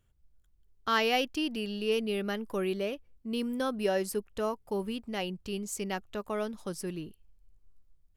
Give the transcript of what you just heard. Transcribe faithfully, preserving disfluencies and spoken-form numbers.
I I T দিল্লীয়ে নিৰ্মাণ কৰিলে নিম্ন ব্যয়যুক্ত ক'ভিড নাইণ্টিন চিনাক্তকৰণ সঁজুলি